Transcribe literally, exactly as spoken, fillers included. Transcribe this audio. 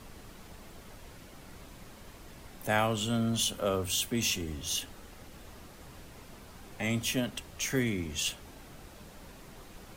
Thousands of species. Ancient trees.